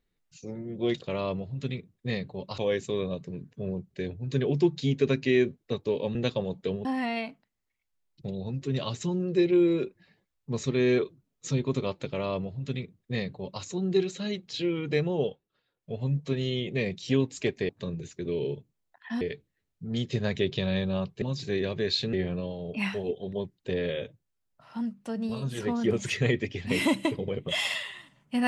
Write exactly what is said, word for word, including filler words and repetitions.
すごいから、もう本当にね、こう、あ、かわいそうだなと思って、本当に音聞いただけだと、あ、んだかもって思って、はい。もう本当に遊んでる、まあ、それ、そういうことがあったから、もう本当にね、こう、遊んでる最中でも、もう本当にね、気をつけてたんですけど、はい。見てなきゃいけないなって、マジでやべえ、死ぬよなをいや、思って、本当にマジで気をつそうです。けないといけないって思います。いや